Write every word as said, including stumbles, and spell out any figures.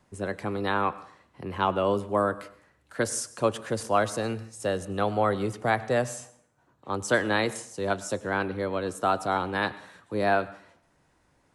that are coming out and how those work. Chris, Coach Chris Larson says no more youth practice on certain nights, so you have to stick around to hear what his thoughts are on that. We have